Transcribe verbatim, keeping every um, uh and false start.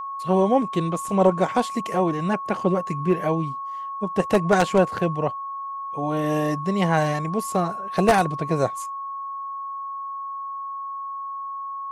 هو ممكن، بس ما رجحهاش ليك قوي لانها بتاخد وقت كبير قوي، وبتحتاج بقى شويه خبره، والدنيا ه- يعني بص، خليها على البوتاجاز احسن.